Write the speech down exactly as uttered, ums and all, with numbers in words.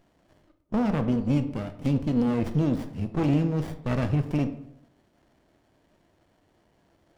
Para a visita em que nós nos recolhemos para refletir